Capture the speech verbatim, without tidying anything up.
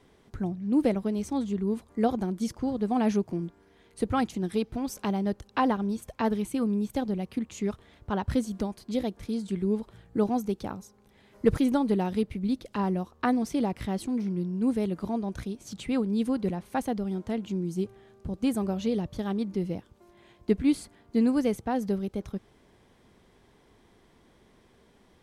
Plan Nouvelle Renaissance du Louvre lors d'un discours devant la Joconde. Ce plan est une réponse à la note alarmiste adressée au ministère de la Culture par la présidente directrice du Louvre, Laurence Descartes. Le président de la République a alors annoncé la création d'une nouvelle grande entrée située au niveau de la façade orientale du musée pour désengorger la pyramide de verre. De plus, de nouveaux espaces devraient être